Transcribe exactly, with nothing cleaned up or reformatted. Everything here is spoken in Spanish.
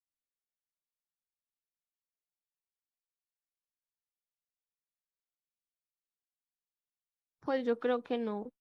Pues yo creo que no.